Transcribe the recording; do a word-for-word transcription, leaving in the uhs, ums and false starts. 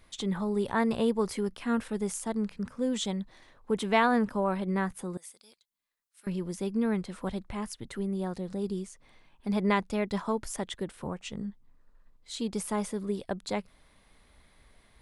and wholly unable to account for this sudden conclusion, which Valancourt had not solicited, for he was ignorant of what had passed between the elder ladies, and had not dared to hope such good fortune. She decisively objected.